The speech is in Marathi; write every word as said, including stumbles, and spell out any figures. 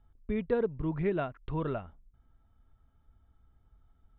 पीटर ब्रूघेला थोरला